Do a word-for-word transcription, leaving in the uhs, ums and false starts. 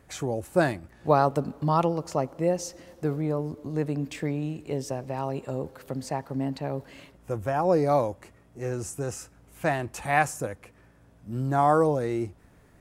actual thing. While the model looks like this, the real living tree is a valley oak from Sacramento. The valley oak is this fantastic, gnarly,